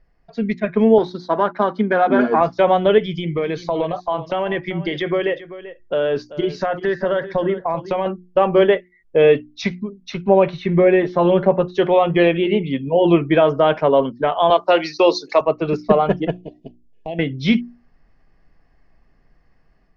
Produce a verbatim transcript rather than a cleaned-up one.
bir takımım olsun. Sabah kalkayım beraber evet. antrenmanlara gideyim böyle salona. Antrenman yapayım. Gece böyle e, geç saatlere kadar kalayım. Antrenmandan böyle e, çık, çıkmamak için böyle salonu kapatacak olan görevliye diyeyim ki ne olur biraz daha kalalım falan. Anahtar bizde olsun kapatırız falan diye. Hani ciddi